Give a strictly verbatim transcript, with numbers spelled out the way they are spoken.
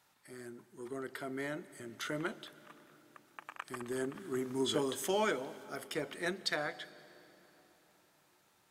And we're going to come in and trim it and then remove it. So the foil I've kept intact